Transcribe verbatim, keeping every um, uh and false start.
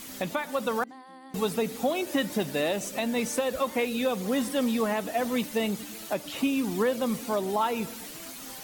In fact, what the rabbis did was they pointed to this and they said, okay, you have wisdom, you have everything, a key rhythm for life.